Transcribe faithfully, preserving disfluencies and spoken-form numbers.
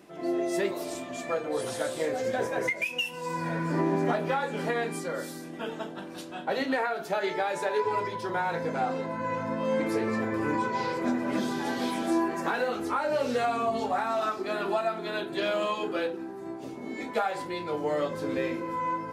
Say, spread the word. He's got cancer. I've got cancer. I didn't know how to tell you guys. I didn't want to be dramatic about it. Keep saying I don't. I don't know how I'm gonna, what I'm gonna do, but you guys mean the world to me.